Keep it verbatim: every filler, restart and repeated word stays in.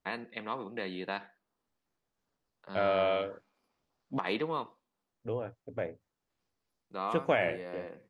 anh em nói về vấn đề gì ta? Ờ, uh, bảy đúng không? Đúng rồi, cái bảy. Đó, sức khỏe thì, uh,